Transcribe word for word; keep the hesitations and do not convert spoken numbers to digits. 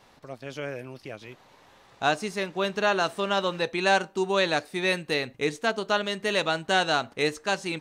Proceso de denuncia, sí. Así se encuentra la zona donde Pilar tuvo el accidente. Está totalmente levantada. Es casi